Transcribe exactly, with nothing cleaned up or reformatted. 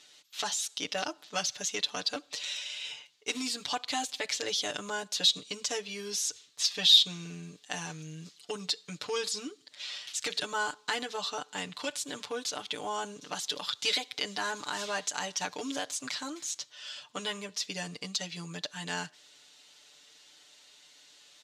Was geht ab? Was passiert heute? In diesem Podcast wechsle ich ja immer zwischen Interviews zwischen ähm, und Impulsen. Es gibt immer eine Woche einen kurzen Impuls auf die Ohren, was du auch direkt in deinem Arbeitsalltag umsetzen kannst. Und dann gibt es wieder ein Interview mit einer